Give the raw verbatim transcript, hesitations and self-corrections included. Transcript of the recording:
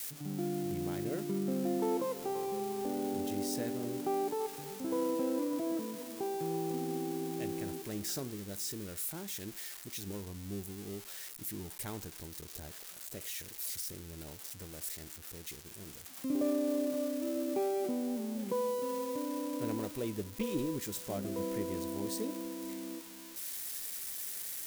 D minor, G seven, and kind of playing something in that similar fashion, which is more of a movable, if you will, counterpuncto type of texture, same the note, the left hand arpeggio the under. Then I'm going to play the B, which was part of the previous voicing.